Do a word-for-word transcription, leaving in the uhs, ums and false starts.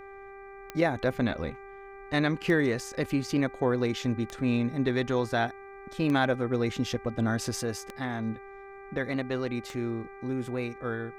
Yeah, definitely. And I'm curious if you've seen a correlation between individuals that came out of a relationship with the narcissist and their inability to lose weight or